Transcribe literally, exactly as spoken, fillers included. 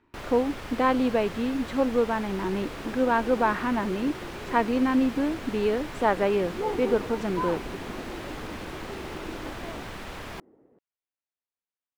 खौ दालि बायदि झलबो बानायनानै गोबा गोबा हानानै साग्लिनानैबो बेयो जाजायो बेदरफोरजोंबो।